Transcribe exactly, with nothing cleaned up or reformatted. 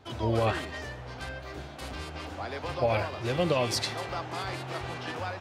Boa. Bora, Lewandowski.